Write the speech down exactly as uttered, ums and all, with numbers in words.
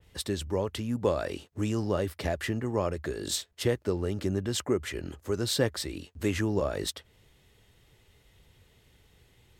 is brought to you by Real Life Captioned Eroticas. Check the link in the description for the sexy visualized